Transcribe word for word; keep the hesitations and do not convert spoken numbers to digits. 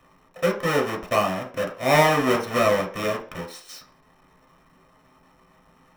Hooker replied that all was well at the outposts.